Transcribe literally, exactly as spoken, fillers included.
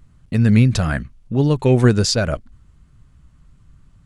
In the meantime, we'll look over the setup.